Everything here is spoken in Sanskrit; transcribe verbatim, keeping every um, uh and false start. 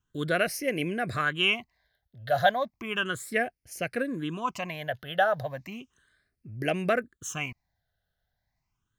उदरस्य निम्नभागे गहनोत्पीडनस्य सकृन्विमोचनेन पीडा भवति ब्लम्बर्ग् सैन्।